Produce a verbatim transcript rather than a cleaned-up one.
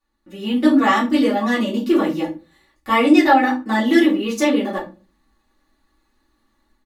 വീണ്ടും റാമ്പിൽ ഇറങ്ങാൻ എനിക്ക് വയ്യ. കഴിഞ്ഞ തവണ നല്ലൊരു വീഴ്ച വീണതാ.